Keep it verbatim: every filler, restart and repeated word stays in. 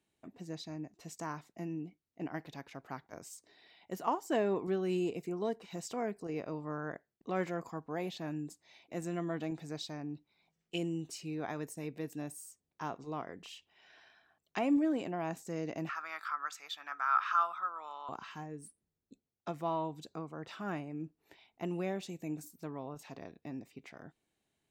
position to staff in an architecture practice. It's also really, if you look historically over larger corporations, is an emerging position into, I would say, business at large. I am really interested in having a conversation about how her role has evolved over time and where she thinks the role is headed in the future.